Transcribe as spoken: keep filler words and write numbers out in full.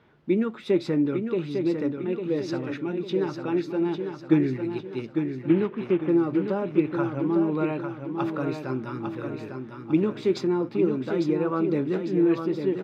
bin dokuz yüz seksen dörtte hizmet etmek ve savaşmak için Afganistan'a gönüllü gitti. bin dokuz yüz seksen altıda bir kahraman olarak Afganistan'dan ayrıldı. bin dokuz yüz seksen altı yılında Yerevan Devlet Üniversitesi